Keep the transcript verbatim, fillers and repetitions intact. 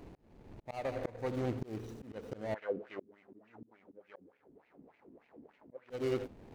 Fáradtak vagyunk, és szívesen elmentünk. Erőt